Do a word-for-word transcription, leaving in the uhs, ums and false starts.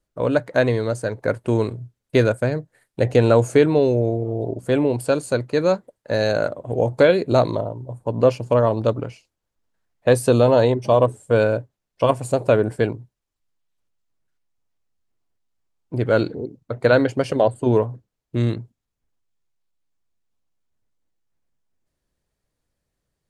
اقول لك انمي مثلا، كرتون كده، فاهم؟ لكن لو فيلم وفيلم ومسلسل كده آه واقعي، لا، ما ما افضلش اتفرج على مدبلج. احس ان انا ايه، مش عارف آه مش عارف استمتع بالفيلم. يبقى ال- الكلام مش ماشي مع الصورة. امم.